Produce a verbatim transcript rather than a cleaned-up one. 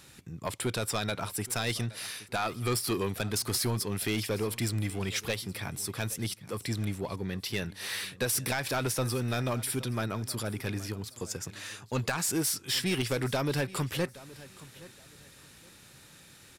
auf Twitter zweihundertachtzig Zeichen, da wirst du irgendwann diskussionsunfähig, weil du auf diesem Niveau nicht sprechen kannst. Du kannst nicht auf diesem Niveau argumentieren. Das greift alles dann so ineinander und führt in meinen Augen zu Radikalisierungsprozessen. Und das ist schwierig, weil du damit halt komplett